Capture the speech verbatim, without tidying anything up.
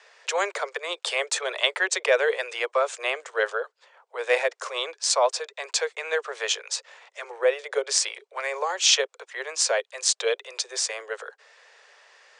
Join Company came to an anchor together in the above-named river, where they had cleaned, salted, and took in their provisions, and were ready to go to sea, when a large ship appeared in sight and stood into the same river.